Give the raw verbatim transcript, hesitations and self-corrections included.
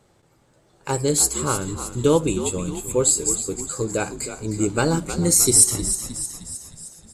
At this time, Dolby joined forces with Kodak in developing the system.